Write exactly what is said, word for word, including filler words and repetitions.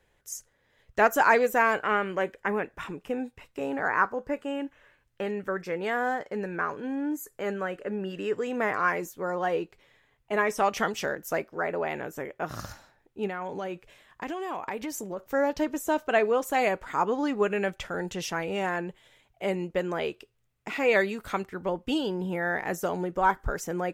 That's what I was at, um, like, I went pumpkin picking or apple picking in Virginia in the mountains, and, like, immediately my eyes were, like, and I saw Trump shirts, like, right away, and I was like, ugh, you know, like, I don't know, I just look for that type of stuff, but I will say I probably wouldn't have turned to Cheyenne and been like, hey, are you comfortable being here as the only black person? Like,